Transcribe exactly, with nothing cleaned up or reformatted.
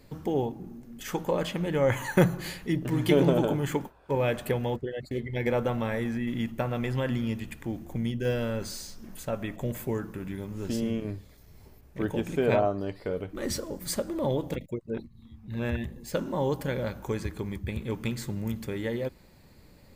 Pô, chocolate é melhor. E por que que eu não vou comer chocolate, que é uma alternativa que me agrada mais e, e tá na mesma linha de, tipo, comidas, sabe, conforto, digamos assim. Sim, É por que complicado. será, né, cara? Mas ó, sabe uma outra coisa, né? Sabe uma outra coisa que eu me pen- eu penso muito aí, aí